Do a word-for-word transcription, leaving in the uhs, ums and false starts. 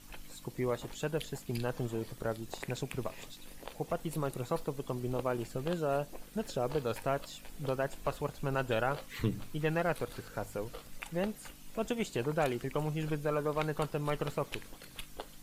skupiła się przede wszystkim na tym, żeby poprawić naszą prywatność. Chłopaki z Microsoftu wykombinowali sobie, że no trzeba by dostać, dodać password managera i generator tych haseł. Więc oczywiście dodali, tylko musisz być zalogowany kontem Microsoftu.